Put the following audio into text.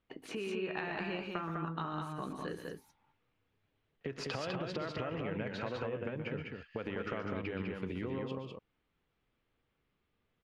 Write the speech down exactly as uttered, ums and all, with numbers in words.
to uh, hear from our sponsors. It's time to start planning your next holiday adventure, whether you're traveling to Germany for the Euros